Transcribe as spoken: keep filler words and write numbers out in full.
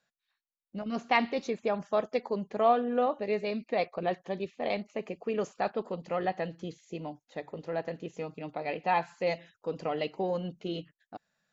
Nonostante ci sia un forte controllo, per esempio, ecco, l'altra differenza è che qui lo Stato controlla tantissimo, cioè controlla tantissimo chi non paga le tasse, controlla i conti.